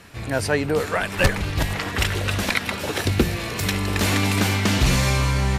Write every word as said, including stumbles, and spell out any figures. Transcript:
That's how you do it right there.